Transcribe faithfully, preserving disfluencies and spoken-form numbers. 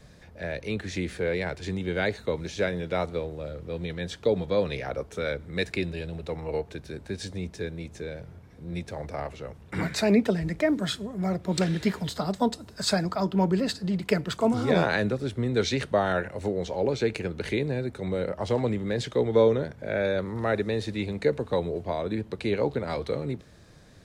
Uh, inclusief, uh, ja, het is een nieuwe wijk gekomen. Dus er zijn inderdaad wel, uh, wel meer mensen komen wonen. Ja, dat uh, met kinderen, noem het allemaal maar op. Dit, uh, dit is niet, uh, niet, uh, niet te handhaven zo. Maar het zijn niet alleen de campers waar de problematiek ontstaat. Want het zijn ook automobilisten die de campers komen halen. Ja, en dat is minder zichtbaar voor ons allen. Zeker in het begin. Hè. Er komen, als allemaal nieuwe mensen komen wonen. Uh, maar de mensen die hun camper komen ophalen, die parkeren ook een auto. En die